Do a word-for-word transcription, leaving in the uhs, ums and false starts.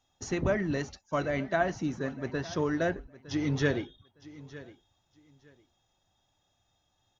disabled list for the entire season with a shoulder injury.